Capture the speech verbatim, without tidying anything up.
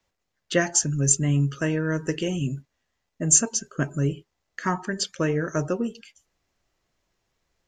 Jackson was named Player of the Game and subsequently Conference Player of the Week.